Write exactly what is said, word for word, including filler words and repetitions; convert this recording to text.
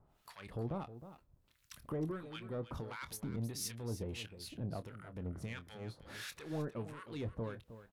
quite hold up. Graeber and Wingrove collapsed them into civilizations and other urban examples that weren't overtly authoritative